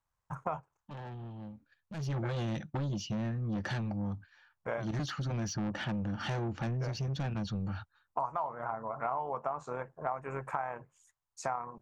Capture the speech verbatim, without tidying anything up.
哦，那些我对也我以前也看过，对也是初中的时候看的，还有《凡人修对，仙传》那种吧。哦，那我没看过。然后我当时，然后就是看像